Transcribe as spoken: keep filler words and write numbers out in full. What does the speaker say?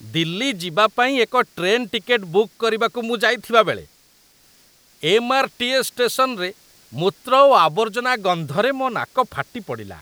ଦିଲ୍ଲୀ ଯିବା ପାଇଁ ଏକ ଟ୍ରେନ୍ ଟିକେଟ୍ ବୁକ୍ କରିବାକୁ ମୁଁ ଯାଇଥିବା ବେଳେ, ଏମ୍.ଆର୍.ଟି.ଏସ୍. ଷ୍ଟେସନରେ ମୂତ୍ର ଓ ଆବର୍ଜନା ଗନ୍ଧରେ ମୋ ନାକ ଫାଟି ପଡ଼ିଲା।